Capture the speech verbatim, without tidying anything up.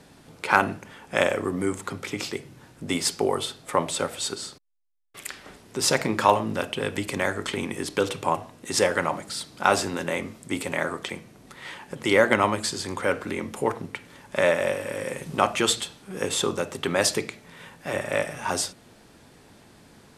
can uh, remove completely these spores from surfaces. The second column that uh, Viken ErgoClean is built upon is ergonomics, as in the name Viken ErgoClean. The ergonomics is incredibly important, uh, not just uh, so that the domestic uh, has